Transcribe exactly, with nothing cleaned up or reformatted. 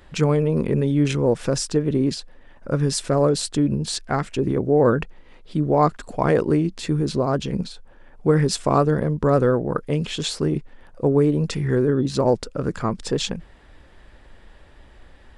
Joining in the usual festivities of his fellow students after the award, he walked quietly to his lodgings, where his father and brother were anxiously awaiting to hear the result of the competition.